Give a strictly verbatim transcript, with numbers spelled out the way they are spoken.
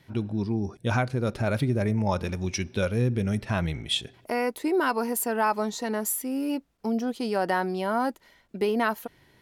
دو گروه یا هر تعداد طرفی که در این معادله وجود داره به نوعی تعمیم میشه. توی مباحث روانشناسی اونجور که یادم میاد به این افراد